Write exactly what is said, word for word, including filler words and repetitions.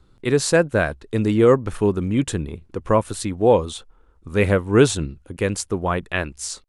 It is said that, in the year before the mutiny, the prophecy was, "They have risen against the white ants."